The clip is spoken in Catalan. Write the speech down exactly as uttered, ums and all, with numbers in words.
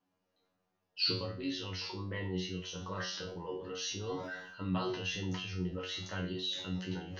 Supervisa els convenis i els acords de col·laboració amb altres centres universitaris amb finalitat